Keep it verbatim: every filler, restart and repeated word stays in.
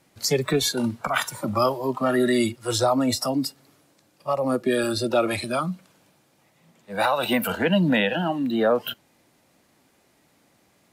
Het circus, een prachtig gebouw ook, waar jullie verzameling stond. Waarom heb je ze daar weggedaan? We hadden geen vergunning meer hè, om die auto.